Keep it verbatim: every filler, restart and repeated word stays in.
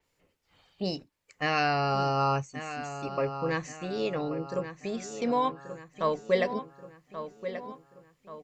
Sì, eh, sì, sì, sì, qualcuna sì, non troppissimo. Oh, quella che